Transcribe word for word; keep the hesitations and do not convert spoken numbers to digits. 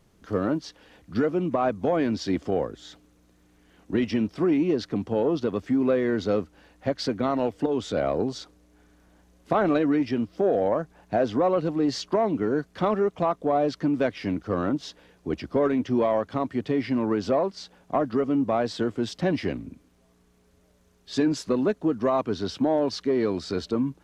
currents driven by buoyancy force. Region three is composed of a few layers of hexagonal flow cells. Finally, region four has relatively stronger counterclockwise convection currents, which according to our computational results are driven by surface tension. Since the liquid drop is a small-scale system,